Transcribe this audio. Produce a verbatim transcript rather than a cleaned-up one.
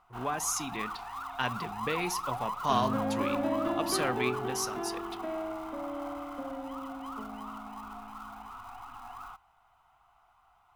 was seated at the base of a palm tree, observing the sunset.